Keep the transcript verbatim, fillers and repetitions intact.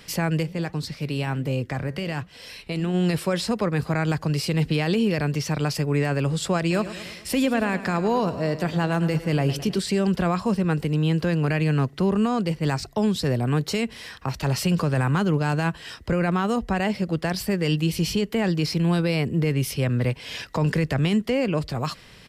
desde la Consejería de Carretera. En un esfuerzo por mejorar las condiciones viales y garantizar la seguridad de los usuarios, se llevará a cabo, eh, trasladan desde la institución trabajos de mantenimiento en horario nocturno desde las once de la noche hasta las cinco de la madrugada, programados para ejecutarse del diecisiete al diecinueve de diciembre. Concretamente, los trabajos